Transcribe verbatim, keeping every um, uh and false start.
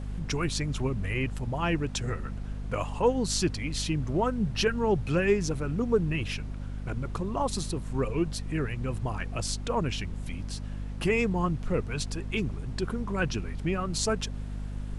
Rejoicings were made for my return. The whole city seemed one general blaze of illumination, and the Colossus of Rhodes, hearing of my astonishing feats, came on purpose to England to congratulate me on such